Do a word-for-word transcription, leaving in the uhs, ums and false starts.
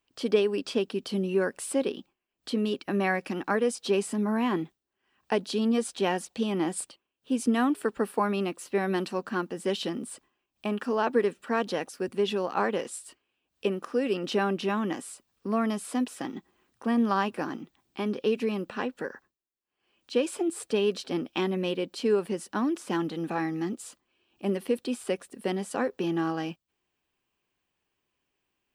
Today we take you to New York City to meet American artist Jason Moran. A genius jazz pianist, he's known for performing experimental compositions and collaborative projects with visual artists, including Joan Jonas, Lorna Simpson, Glenn Ligon, and Adrian Piper. Jason staged and animated two of his own sound environments in the fifty-sixth Venice Art Biennale.